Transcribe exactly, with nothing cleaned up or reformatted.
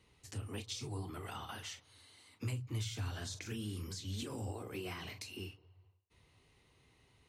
The ritual mirage. Make Nishala's dreams your reality.